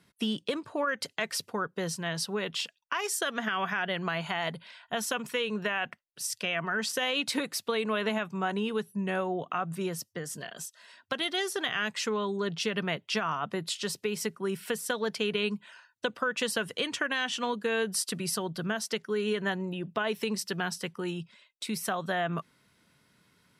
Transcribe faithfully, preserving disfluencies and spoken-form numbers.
the import-export business, which I somehow had in my head as something that scammers say to explain why they have money with no obvious business. But it is an actual legitimate job. It's just basically facilitating the purchase of international goods to be sold domestically, and then you buy things domestically to sell them